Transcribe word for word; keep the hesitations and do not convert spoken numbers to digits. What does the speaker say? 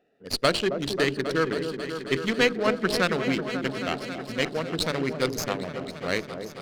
especially if you stay conservative. If you make one percent a week, think about it. If you make one percent a week doesn't sound like much, right?